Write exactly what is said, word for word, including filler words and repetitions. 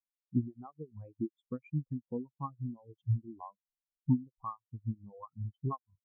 In another way, the expression can qualify the knowledge and the love on the part of the knower and lover.